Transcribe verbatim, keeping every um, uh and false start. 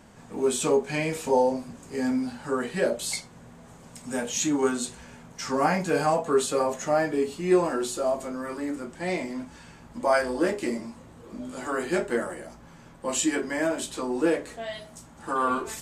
was so painful in her hips that she was trying to help herself, trying to heal herself and relieve the pain by licking her hip area. Well, she had managed to lick her